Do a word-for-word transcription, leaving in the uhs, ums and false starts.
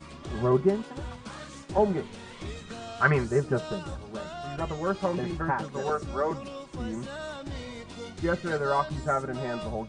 Road game? Home game. I mean, they've just been great. You've got the worst home team versus the worst road team. Yesterday, the Rockies have it in hand the whole